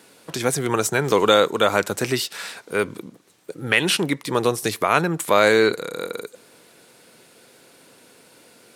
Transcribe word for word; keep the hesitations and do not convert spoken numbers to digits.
ich weiß nicht, wie man das nennen soll, oder, oder halt tatsächlich äh, Menschen gibt, die man sonst nicht wahrnimmt, weil äh,